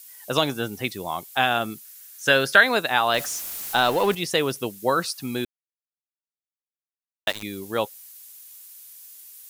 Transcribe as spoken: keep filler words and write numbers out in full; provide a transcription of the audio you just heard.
as long as it doesn't take too long. Um, so starting with Alex, uh, what would you say was the worst movie that you real